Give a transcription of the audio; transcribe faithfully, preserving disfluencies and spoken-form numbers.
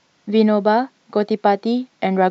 Vinoba Gottipati and Raghuram